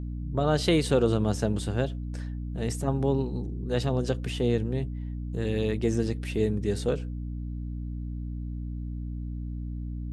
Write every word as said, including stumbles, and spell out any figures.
Bana şey sor o zaman sen bu sefer. E, İstanbul yaşanılacak bir şehir mi? E, gezilecek bir şehir mi diye sor.